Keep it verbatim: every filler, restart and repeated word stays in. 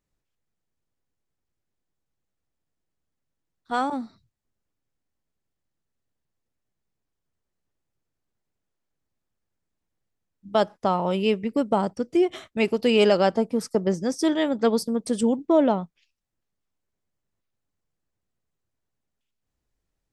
हाँ। बताओ, ये भी कोई बात होती है? मेरे को तो ये लगा था कि उसका बिजनेस चल रहा है, मतलब उसने मुझसे झूठ बोला।